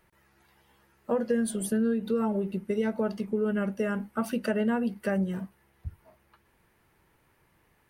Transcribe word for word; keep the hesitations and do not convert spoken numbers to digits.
Aurten zuzendu ditudan Wikipediako artikuluen artean, Afrikarena bikaina.